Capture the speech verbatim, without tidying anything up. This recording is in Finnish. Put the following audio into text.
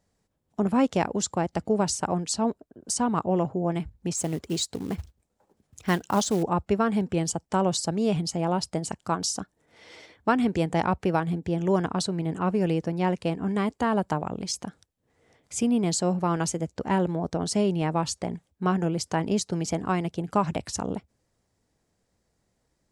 On vaikea uskoa, että kuvassa on sa- sama olohuone, missä nyt istumme. Hän asuu appivanhempiensa talossa miehensä ja lastensa kanssa. Vanhempien tai appivanhempien luona asuminen avioliiton jälkeen on näet täällä tavallista. Sininen sohva on asetettu L-muotoon seiniä vasten, mahdollistaen istumisen ainakin kahdeksalle.